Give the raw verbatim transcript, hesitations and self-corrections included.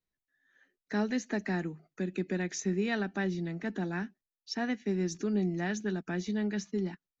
Cal destacar-ho perquè per accedir a la pàgina en català s'ha de fer des d'un enllaç de la pàgina en castellà.